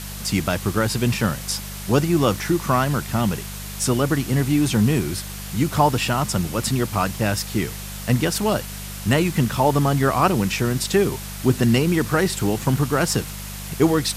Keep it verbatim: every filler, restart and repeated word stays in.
To you by Progressive Insurance. Whether you love true crime or comedy, celebrity interviews or news, you call the shots on what's in your podcast queue. And guess what? Now you can call them on your auto insurance too with the Name Your Price tool from Progressive. It works